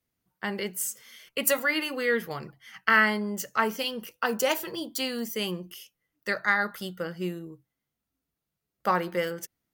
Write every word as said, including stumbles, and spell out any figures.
And it's it's a really weird one. And I think, I definitely do think there are people who bodybuild